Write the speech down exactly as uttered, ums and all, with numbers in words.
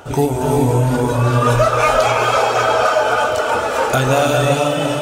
ألا